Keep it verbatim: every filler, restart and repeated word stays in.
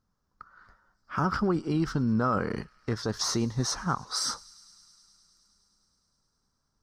How can we even know if they've seen his house?